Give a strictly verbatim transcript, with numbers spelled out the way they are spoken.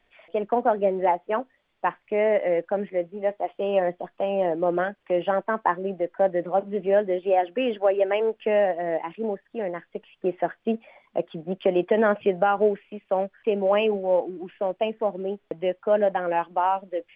quelconque organisation parce que, euh, comme je le dis, là, ça fait un certain moment que j'entends parler de cas de drogue du viol, de G H B. Et je voyais même qu'à euh, Rimouski, un article qui est sorti euh, qui dit que les tenanciers de bar aussi sont témoins ou, ou sont informés de cas là, dans leur bar depuis